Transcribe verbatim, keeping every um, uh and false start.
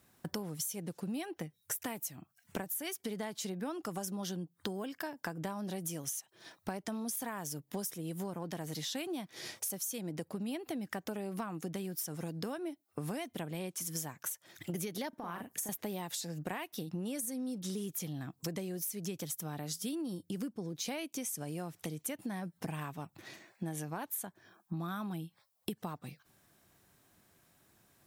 готовы все документы. Кстати, процесс передачи ребенка возможен только когда он родился. Поэтому сразу после его родоразрешения со всеми документами, которые вам выдаются в роддоме, вы отправляетесь в ЗАГС, где для пар, состоявших в браке, незамедлительно выдают свидетельство о рождении, и вы получаете свое авторитетное право называться мамой и папой.